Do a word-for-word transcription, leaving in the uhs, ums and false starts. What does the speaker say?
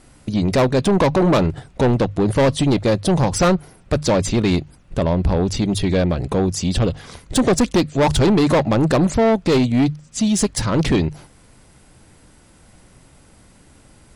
研究嘅中國公民攻讀本科專業嘅中學生不在此列。特朗普簽署嘅文告指出，中國積極獲取美國敏感科技與知識產權。